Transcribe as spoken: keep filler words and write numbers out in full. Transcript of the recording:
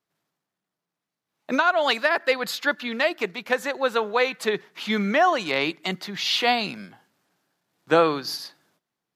And not only that, they would strip you naked because it was a way to humiliate and to shame those